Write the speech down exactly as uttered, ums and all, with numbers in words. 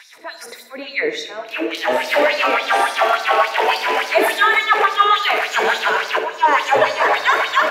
Past forty years, shall we? It's not enough.